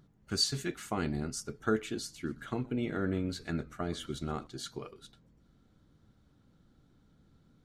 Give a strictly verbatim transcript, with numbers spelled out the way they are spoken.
Pacific financed the purchase through company earnings and the price was not disclosed.